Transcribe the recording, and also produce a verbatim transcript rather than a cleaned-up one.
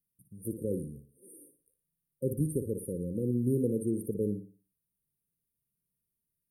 w Ukrainie. Odbicie Chersona. Miejmy nadzieję, że to będzie